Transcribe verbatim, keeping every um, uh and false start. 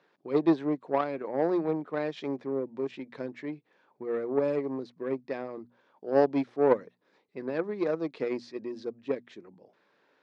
Weight is required only when crashing through a bushy country where a wagon must break down all before it. In every other case it is objectionable.